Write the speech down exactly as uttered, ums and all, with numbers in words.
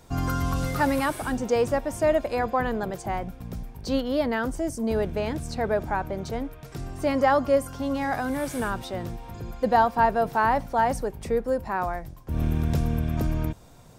Coming up on today's episode of Airborne Unlimited, G E announces new advanced turboprop engine, Sandell gives King Air owners an option, the Bell five oh five flies with True Blue power.